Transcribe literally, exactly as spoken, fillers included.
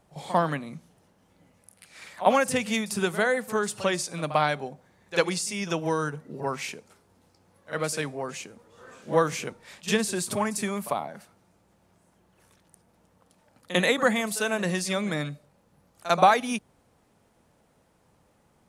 harmony. I want to take you to the very first place in the Bible that we see the word worship. Everybody say worship. Worship. Genesis twenty-two and five. And Abraham said unto his young men, Abide ye